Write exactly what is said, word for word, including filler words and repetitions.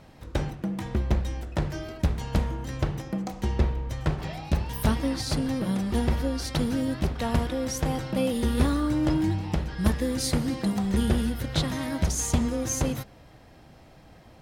Fathers who are lovers to the daughters that they own, mothers who don't leave a child a single safe